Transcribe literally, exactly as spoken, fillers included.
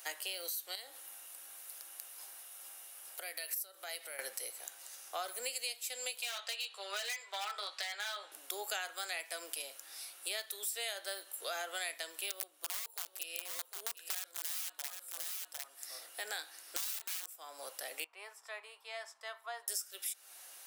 ताकि उसमें प्रोडक्ट्स और बाई प्रोडक्ट देगा। ऑर्गेनिक रिएक्शन में क्या होता है कि कोवेलेंट बॉन्ड होता है ना दो कार्बन एटम के या दूसरे अदर कार्बन एटम के, वो ब्रोक होके वो टूट कर नया बॉन्ड फॉर्म है ना, नया बॉन्ड फॉर्म होता है। डिटेल स्टडी क्या है, स्टेप वाइज डिस्क्रिप्शन